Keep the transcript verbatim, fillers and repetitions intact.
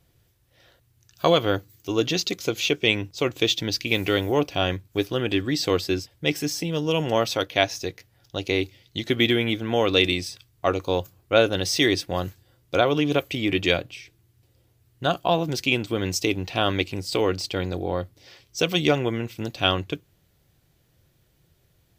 However, the logistics of shipping swordfish to Muskegon during wartime with limited resources makes this seem a little more sarcastic, like a "you could be doing even more, ladies" article, rather than a serious one, but I will leave it up to you to judge. Not all of Muskegon's women stayed in town making swords during the war. Several young women from the town took